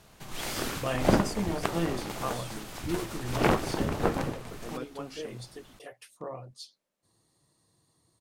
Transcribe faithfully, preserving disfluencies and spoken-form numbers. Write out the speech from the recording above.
By accessing all claims policy, you agree to send data for twenty-one days to detect frauds.